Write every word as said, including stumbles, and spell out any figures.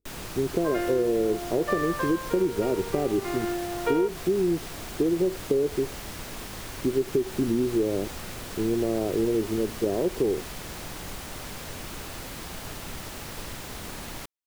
E, cara, é altamente verticalizado, sabe? Assim, todos, todas as peças que você utiliza em uma, em uma usina de álcool